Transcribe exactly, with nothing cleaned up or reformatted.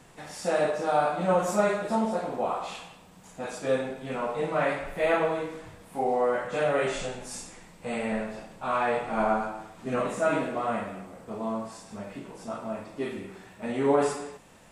said, uh, you know, it's like, it's almost like a watch that's been, you know, in my family for generations, and I, uh, you know, it's not even mine anymore. It belongs to my people. It's not mine to give you. And you always